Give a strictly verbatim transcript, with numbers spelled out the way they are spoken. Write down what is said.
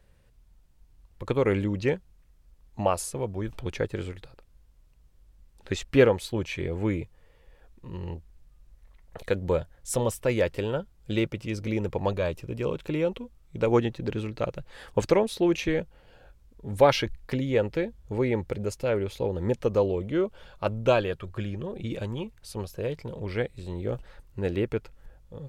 по которой люди массово будут получать результат. То есть в первом случае вы как бы самостоятельно лепите из глины, помогаете это делать клиенту и доводите до результата. Во втором случае ваши клиенты, вы им предоставили условно методологию, отдали эту глину, и они самостоятельно уже из нее налепят